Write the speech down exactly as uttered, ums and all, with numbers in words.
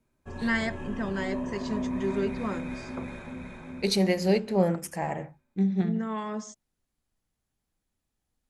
Na época, então, na época você tinha tipo dezoito anos. Eu tinha dezoito anos, cara. Uhum. Nossa.